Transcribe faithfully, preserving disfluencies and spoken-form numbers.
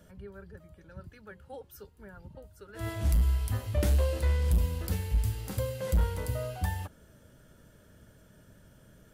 जागेवर घरी केल्यावरती, बट होप सो मिळावं, होप सो.